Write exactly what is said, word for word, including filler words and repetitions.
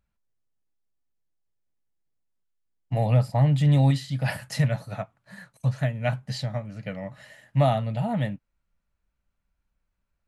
もう俺は単純に美味しいからっていうのが答えになってしまうんですけど、まあ、あの、ラーメン